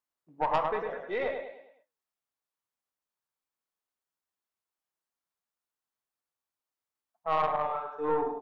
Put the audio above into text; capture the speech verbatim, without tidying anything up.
वहां पे जाके हाँ हाँ, जो